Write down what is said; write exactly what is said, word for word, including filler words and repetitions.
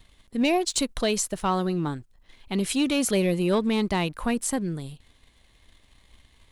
The marriage took place the following month, and a few days later the old man died quite suddenly.